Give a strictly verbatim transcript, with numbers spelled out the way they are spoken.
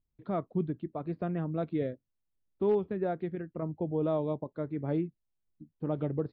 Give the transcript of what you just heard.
देखा खुद कि पाकिस्तान ने हमला किया है, तो उसने जाके फिर ट्रम्प को बोला होगा पक्का कि भाई थोड़ा गड़बड़